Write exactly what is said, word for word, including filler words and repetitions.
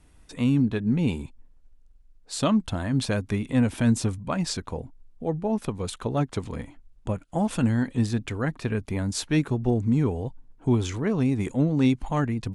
aimed at me, sometimes at the inoffensive bicycle, or both of us collectively. But oftener is it directed at the unspeakable mule, who is really the only party to